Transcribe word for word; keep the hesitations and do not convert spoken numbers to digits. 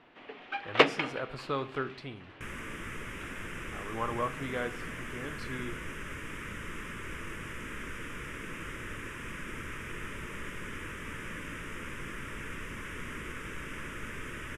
And this is episode thirteen. Uh, we want to welcome you guys again to